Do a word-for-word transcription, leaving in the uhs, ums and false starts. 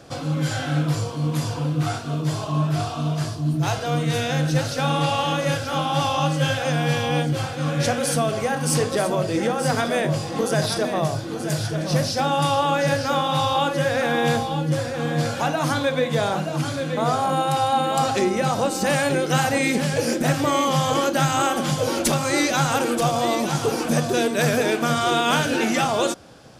فدای چشای نازه شب سالگرد سید جواده، یاد همه گذشته ها. چشای نازه حالا همه بگم یا حسین غریب مادر توی ارباب به دل من یا